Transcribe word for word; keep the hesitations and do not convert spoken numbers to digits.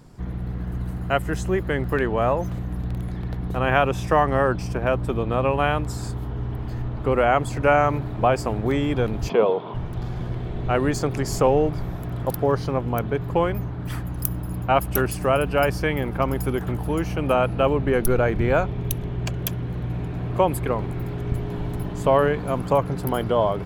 After sleeping pretty well, and I had a strong urge to head to the Netherlands, go to Amsterdam, buy some weed and chill. I recently sold a portion of my Bitcoin after strategizing and coming to the conclusion that that would be a good idea. Kom Skrom. Sorry, I'm talking to my dog.